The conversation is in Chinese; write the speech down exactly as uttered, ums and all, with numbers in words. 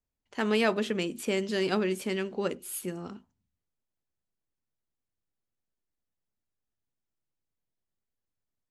他们要不是没签证，要不是签证过期了。